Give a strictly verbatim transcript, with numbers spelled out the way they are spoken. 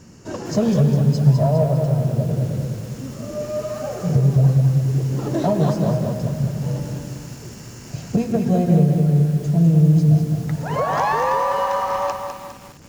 Saya bisa bisa bisa bisa oh almost we've been playing for twenty years now.